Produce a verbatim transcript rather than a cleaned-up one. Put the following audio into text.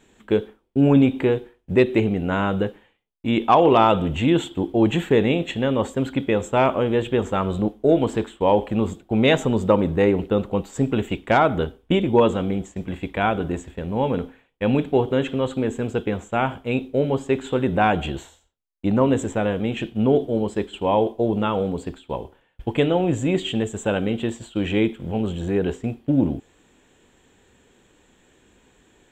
única, determinada. E ao lado disto, ou diferente, né, nós temos que pensar, ao invés de pensarmos no homossexual, que nos, começa a nos dar uma ideia um tanto quanto simplificada, perigosamente simplificada desse fenômeno, é muito importante que nós comecemos a pensar em homossexualidades, e não necessariamente no homossexual ou na homossexual. Porque não existe necessariamente esse sujeito, vamos dizer assim, puro.